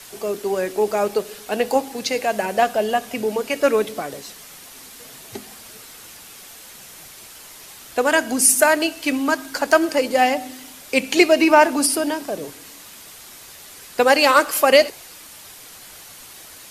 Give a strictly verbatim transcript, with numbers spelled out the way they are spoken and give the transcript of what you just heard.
આવતું હોય, કોક આવતો અને કોક પૂછે કે આ દાદા કલાકથી બૂમો કે તો રોજ પાડે છે. તમારા ગુસ્સાની કિંમત ખતમ થઈ જાય એટલી બધી વાર ગુસ્સો ના કરો. તમારી આંખ ફરે